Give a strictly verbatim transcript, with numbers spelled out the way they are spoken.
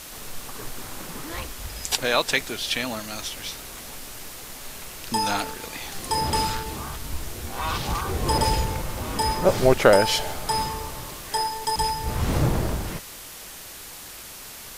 Hey, I'll take those Chandler Masters. Not really. Oh, more trash.